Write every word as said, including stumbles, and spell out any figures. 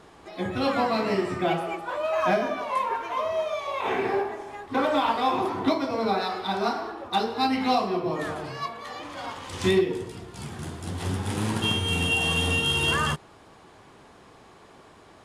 Entrou pra valer esse cara. É? Come no? Come dove vai? Alla, al manicomio poi. Sì.